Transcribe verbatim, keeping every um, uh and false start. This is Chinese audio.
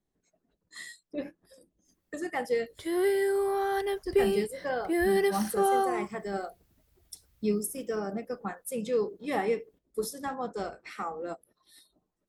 可是感觉，就感觉这个、嗯、王者现在它的游戏的那个环境就越来越不是那么的好了。